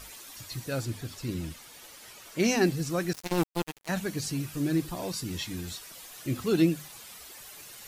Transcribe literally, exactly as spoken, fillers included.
to two thousand fifteen. And his legacy included advocacy for many policy issues, including